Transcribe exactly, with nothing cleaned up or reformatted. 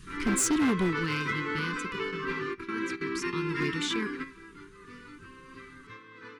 considerable way in advance of the company of conscripts on the way to Cherbourg.